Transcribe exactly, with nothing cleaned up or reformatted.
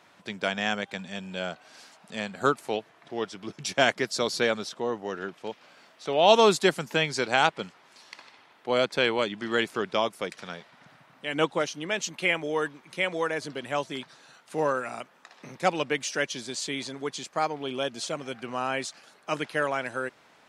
something dynamic and and uh, and hurtful towards the Blue Jackets. I'll say on the scoreboard, hurtful. So all those different things that happen. Boy, I'll tell you what, you'd be ready for a dogfight tonight. Yeah, no question. You mentioned Cam Ward. Cam Ward hasn't been healthy for uh, a couple of big stretches this season, which has probably led to some of the demise of the Carolina Hurricanes.